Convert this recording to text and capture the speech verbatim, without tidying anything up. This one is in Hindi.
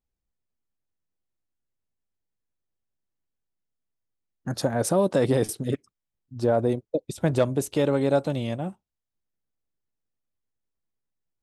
अच्छा, ऐसा होता है क्या इसमें? ज्यादा ही, इसमें जंप स्केयर वगैरह तो नहीं है ना?